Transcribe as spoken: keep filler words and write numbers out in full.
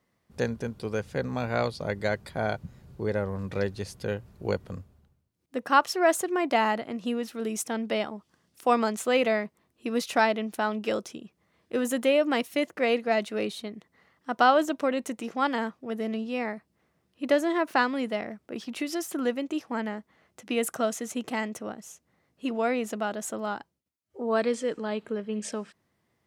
Intending to defend my house, I got caught with an unregistered weapon. The cops arrested my dad, and he was released on bail. Four months later, he was tried and found guilty. It was the day of my fifth grade graduation. Appa was deported to Tijuana within a year. He doesn't have family there, but he chooses to live in Tijuana to be as close as he can to us. He worries about us a lot. What is it like living so...